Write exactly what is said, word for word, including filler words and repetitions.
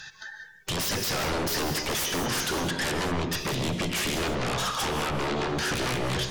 Diese Zahlen sind gestuft und können mit beliebig vielen Nachkommanomen verlängert